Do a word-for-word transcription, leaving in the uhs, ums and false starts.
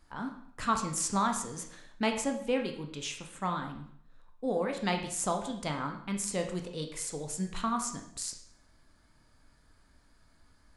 cut in slices, makes a very good dish for frying, or it may be salted down and served with egg sauce and parsnips.